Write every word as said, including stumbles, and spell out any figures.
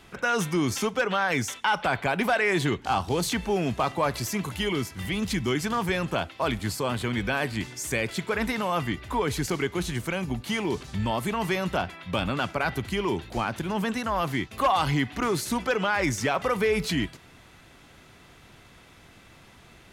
do Super Mais, Atacado e Varejo. Arroz Tipum, pacote cinco quilos, vinte e dois reais e noventa centavos. Óleo de soja unidade, sete reais e quarenta e nove centavos. Coxa e sobrecoxa de frango, quilo, nove reais e noventa centavos. Banana prato, quilo, quatro reais e noventa e nove centavos. Corre pro Super Mais e aproveite!